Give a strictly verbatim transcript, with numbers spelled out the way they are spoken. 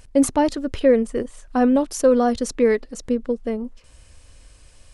In spite of appearances, I am not so light a spirit as people think.